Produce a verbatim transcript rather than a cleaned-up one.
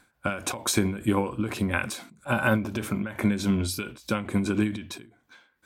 uh, toxin that you're looking at, and the different mechanisms that Duncan's alluded to.